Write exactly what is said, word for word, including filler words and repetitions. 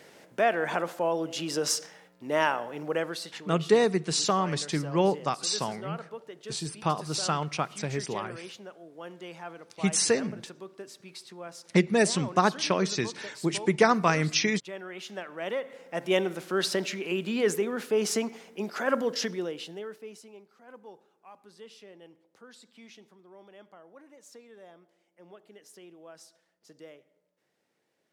better how to follow Jesus now in whatever situation. Now David, the psalmist who wrote that song, this is part of the soundtrack to his life. He'd sinned. He'd made some bad choices, which began by him choosing. Generation that read it at the end of the first century A D, as they were facing incredible tribulation, they were facing incredible opposition and persecution from the Roman Empire. What did it say to them, and what can it say to us today?